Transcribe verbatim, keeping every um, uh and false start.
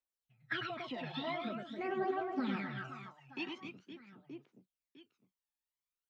I got your hair with flowers.